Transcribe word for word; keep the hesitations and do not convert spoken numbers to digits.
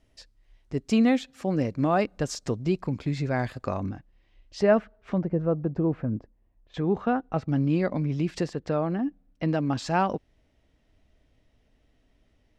De tieners vonden het mooi dat ze tot die conclusie waren gekomen. Zelf vond ik het wat bedroevend. Zwoegen als manier om je liefde te tonen en dan massaal op